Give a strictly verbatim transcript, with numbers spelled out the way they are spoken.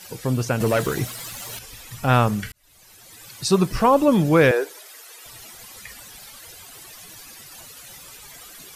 from the standard library. Um, so the problem with